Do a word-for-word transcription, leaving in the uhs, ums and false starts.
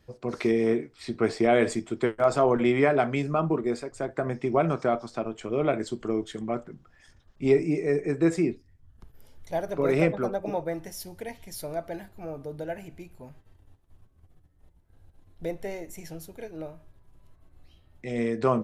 Porque, sí, pues sí, a ver, si tú te vas a Bolivia, la misma hamburguesa exactamente igual no te va a costar ocho dólares, su producción va... a- Y, y, e, es decir, Claro, te por puede estar ejemplo, costando como veinte sucres, que son apenas como dos dólares y pico. Veinte, sí, son sucres, no. eh, ¿dónde?